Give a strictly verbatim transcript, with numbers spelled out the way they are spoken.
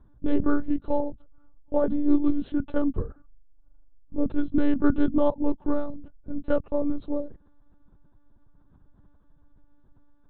"Neighbor," he called, "why do you lose your temper?" But his neighbor did not look round, and kept on his way.